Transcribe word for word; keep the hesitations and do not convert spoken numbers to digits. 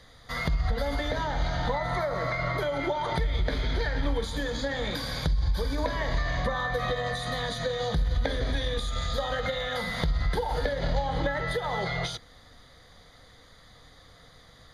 Columbia, Hartford, Milwaukee, and Lewiston, Maine. Where you at? Providence, Nashville, Memphis, Lauderdale, Portland, Orlando.